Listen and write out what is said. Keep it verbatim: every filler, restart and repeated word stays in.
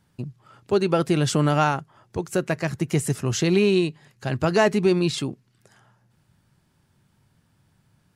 פה דיברתי לשון הרע, פה קצת לקחתי כסף לא שלי, כאן פגעתי במישהו.